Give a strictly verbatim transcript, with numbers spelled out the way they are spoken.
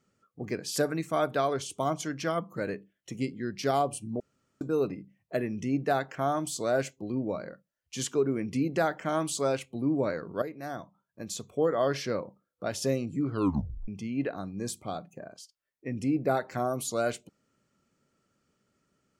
will get a seventy-five dollars sponsored job credit to get your jobs more visibility at Indeed.com slash Blue Wire. Just go to Indeed.com slash Blue Wire right now and support our show by saying you heard Indeed on this podcast. Indeed.com slash